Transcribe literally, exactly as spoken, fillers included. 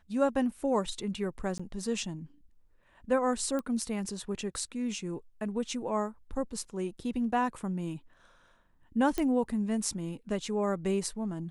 You have been forced into your present position. There are circumstances which excuse you and which you are purposefully keeping back from me. Nothing will convince me that you are a base woman,